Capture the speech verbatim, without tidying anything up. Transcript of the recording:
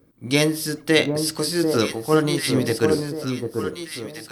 現実って少しずつ心に染みてくる。